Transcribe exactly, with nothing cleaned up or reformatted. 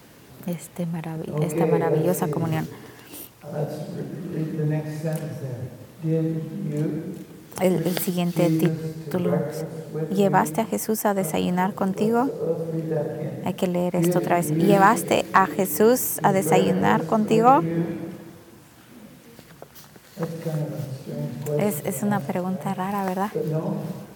este marav okay. esta maravillosa comunión. El, el siguiente título, ¿llevaste a Jesús a desayunar contigo? Hay que leer esto otra vez. ¿Llevaste a Jesús a desayunar contigo? Es, es una pregunta rara, ¿verdad?